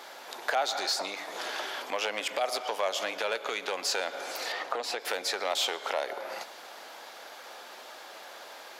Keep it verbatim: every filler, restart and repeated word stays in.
Każdy z nich może mieć bardzo poważne i daleko idące konsekwencje dla naszego kraju.